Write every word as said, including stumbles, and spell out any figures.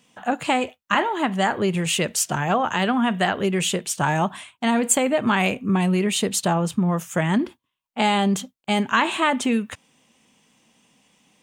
okay, I don't have that leadership style. I don't have that leadership style. And I would say that my my leadership style is more friend. And and I had to